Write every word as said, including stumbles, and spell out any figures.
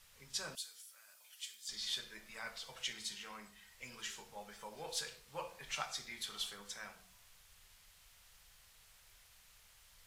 In terms of uh, opportunities, you said that you had opportunity to join English football before. What's it? What attracted you to Huddersfield Town?